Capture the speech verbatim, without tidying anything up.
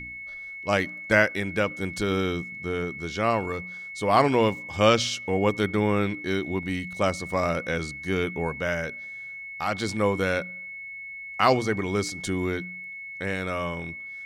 like that in depth into the the genre. So I don't know if Hush or what they're doing it would be classified as good or bad. I just know that I was able to listen to it, and um,